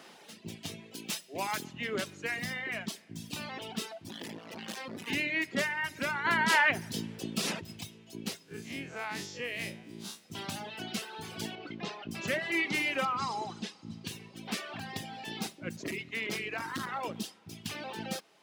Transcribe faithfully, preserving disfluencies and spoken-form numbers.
what you have said. You can't die the tears I shed. Take it on, take it out.